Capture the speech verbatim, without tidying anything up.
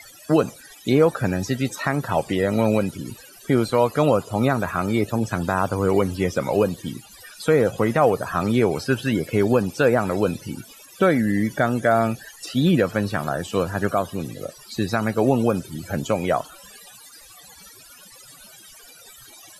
问，也有可能是去参考别人问问题。譬如说跟我同样的行业，通常大家都会问一些什么问题，所以回到我的行业，我是不是也可以问这样的问题？对于刚刚奇艺的分享来说，他就告诉你了，事实上那个问问题很重要。